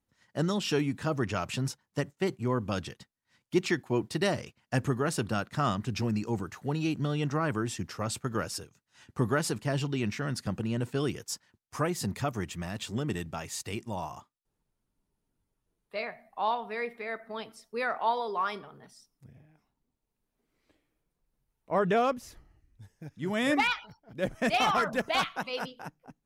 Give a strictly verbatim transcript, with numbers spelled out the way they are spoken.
And they'll show you coverage options that fit your budget. Get your quote today at Progressive dot com to join the over twenty-eight million drivers who trust Progressive. Progressive Casualty Insurance Company and Affiliates. Price and coverage match limited by state law. Fair. All very fair points. We are all aligned on this. Yeah. R-Dubs, you in? Back. They are back, baby.